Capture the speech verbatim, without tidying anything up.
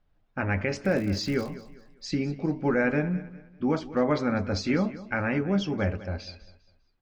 En aquesta edició s'hi incorporaren dues proves de natació en aigües obertes.